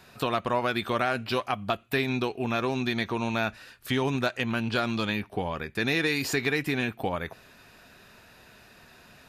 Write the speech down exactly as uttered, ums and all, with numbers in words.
La prova di coraggio abbattendo una rondine con una fionda e mangiandone il cuore. Tenere i segreti nel cuore.